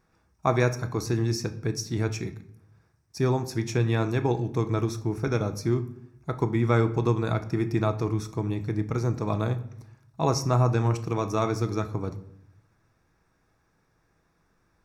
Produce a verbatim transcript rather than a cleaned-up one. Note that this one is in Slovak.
a viac ako sedemdesiatpäť stíhačiek. Cieľom cvičenia nebol útok na Ruskú federáciu, ako bývajú podobné aktivity NATO Ruskom niekedy prezentované, ale snaha demonštrovať záväzok zachovať